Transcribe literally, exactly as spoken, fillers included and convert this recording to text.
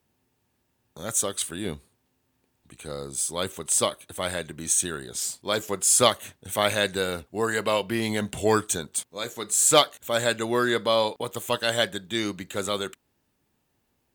Well, that sucks for you. Because life would suck if I had to be serious. Life would suck if I had to worry about being important. Life would suck if I had to worry about what the fuck I had to do because other people